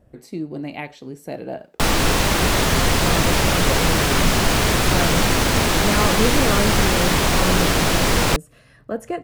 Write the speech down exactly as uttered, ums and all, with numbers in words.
to when they actually set it up. Now, moving on to let's get